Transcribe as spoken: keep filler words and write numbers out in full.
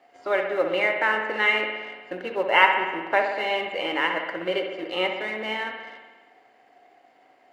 sort of do a marathon tonight. Some people have asked me some questions, and I have committed to answering them.